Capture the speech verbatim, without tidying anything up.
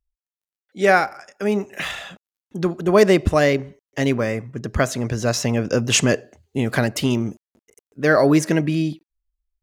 Yeah, I mean, the the way they play anyway, with the pressing and possessing of, of the Schmidt, you know, kind of team, they're always going to be